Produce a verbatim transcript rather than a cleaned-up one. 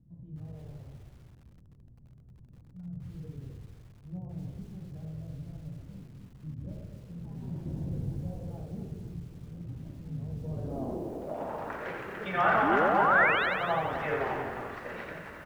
di nuovo nuovo you know, I don't